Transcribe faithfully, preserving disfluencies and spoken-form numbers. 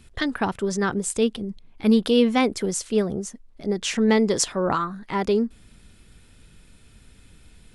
Pencroft was not mistaken, and he gave vent to his feelings in a tremendous hurrah, adding,